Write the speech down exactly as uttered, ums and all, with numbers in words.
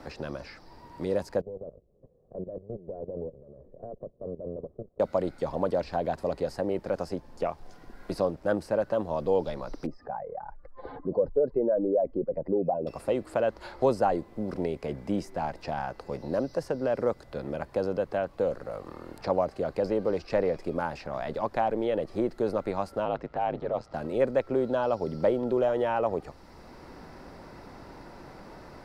és nemes. Méreckedő ebben hidd el, nem érdemes. Elpattan benne a szitja, paritja, ha magyarságát valaki a szemétre taszítja. Viszont nem szeretem, ha a dolgaimat piszkálják. Mikor történelmi jelképeket lóbálnak a fejük felett, hozzájuk kúrnék egy dísztárcsát, hogy nem teszed le rögtön, mert a kezedet eltörröm. Csavart ki a kezéből és cserélt ki másra. Egy akármilyen, egy hétköznapi használati tárgyra, aztán érdeklődj nála, hogy beindul-e a nyála, hogy